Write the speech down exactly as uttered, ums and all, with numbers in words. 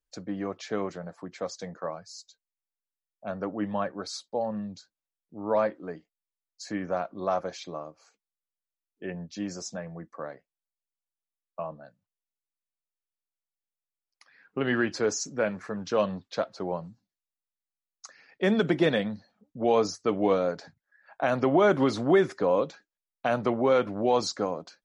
to be your children if we trust in Christ, and that we might respond rightly to that lavish love. In Jesus' name we pray. Amen. Let me read to us then from John chapter one. In the beginning was the Word, and the Word was with God, and the Word was God.